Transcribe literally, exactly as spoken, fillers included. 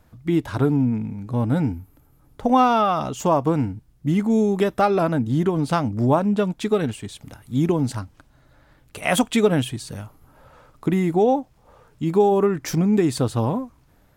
수합이 다른 거는 통화 수합은 미국의 달러는 이론상 무한정 찍어낼 수 있습니다. 이론상. 계속 찍어낼 수 있어요. 그리고 이거를 주는 데 있어서